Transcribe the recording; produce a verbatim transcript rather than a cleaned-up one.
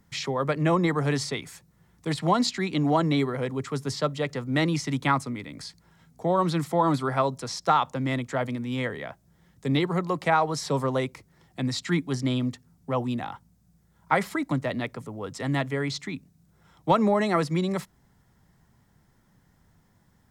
sure, but no neighborhood is safe. There's one street in one neighborhood which was the subject of many city council meetings. Quorums and forums were held to stop the manic driving in the area. The neighborhood locale was Silver Lake, and the street was named Rowena. I frequent that neck of the woods and that very street. One morning I was meeting a